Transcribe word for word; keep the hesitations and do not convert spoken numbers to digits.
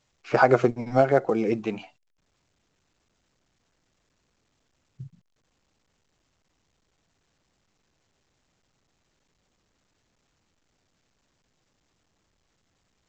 في حاجة في دماغك ولا ايه الدنيا؟